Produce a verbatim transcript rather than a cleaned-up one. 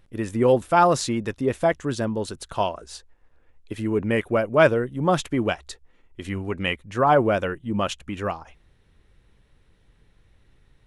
It is the old fallacy that the effect resembles its cause. If you would make wet weather, you must be wet. If you would make dry weather, you must be dry.